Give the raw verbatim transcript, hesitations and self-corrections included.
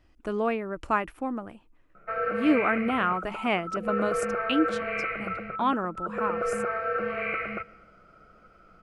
The lawyer replied formally, "You are now the head of a most ancient and honorable house."